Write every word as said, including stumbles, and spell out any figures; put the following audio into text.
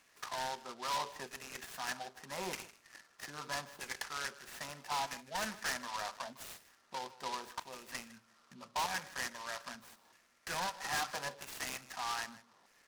called the relativity of simultaneity. Two events that occur at the same time in one frame of reference, both doors closing in the bottom frame of reference, don't happen at the same time